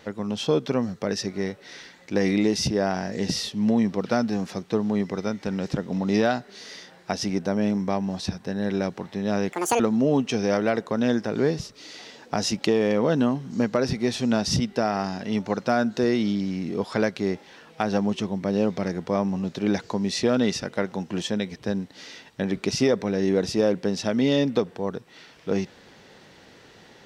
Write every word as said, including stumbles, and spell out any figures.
Con nosotros, me parece que la iglesia es muy importante, es un factor muy importante en nuestra comunidad, así que también vamos a tener la oportunidad de conocerlo mucho, de hablar con él tal vez. Así que bueno, me parece que es una cita importante y ojalá que haya muchos compañeros para que podamos nutrir las comisiones y sacar conclusiones que estén enriquecidas por la diversidad del pensamiento, por los